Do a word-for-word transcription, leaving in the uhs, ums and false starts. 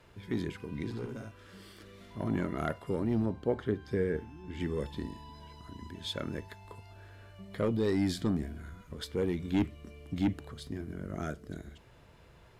fizičkog izgleda. On je onako, on je imao pokrete životinje. On je bio sam nekako, kao da je izlomljena, u stvari gib, gibkost, nije nevjerojatna.